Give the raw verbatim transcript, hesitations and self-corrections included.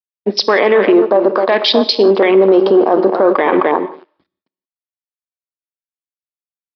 were interviewed by the production team during the making of the program.